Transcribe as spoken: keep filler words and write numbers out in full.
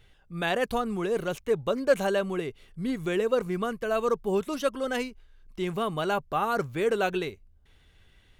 मॅरेथॉनमुळे रस्ते बंद झाल्यामुळे मी वेळेवर विमानतळावर पोहोचू शकलो नाही तेव्हा मला पार वेड लागले.